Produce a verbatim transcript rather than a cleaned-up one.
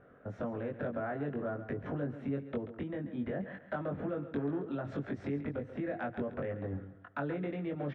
São le trabalha durante fulan sia totinan ida, tama fulan tolu la suficiente para a tua aprende. Além de